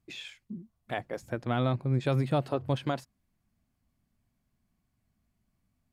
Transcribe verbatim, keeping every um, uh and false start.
és elkezdhet vállalkozni, és az is adhat most már